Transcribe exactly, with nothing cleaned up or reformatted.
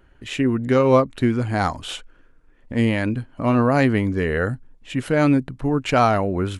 She would go up to the house, and on arriving there, she found that the poor child was